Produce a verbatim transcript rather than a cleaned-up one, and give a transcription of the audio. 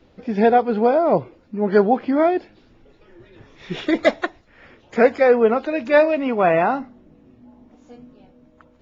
His head up as well. You want to go Wookiee Road? Coco, we're not going to go anywhere.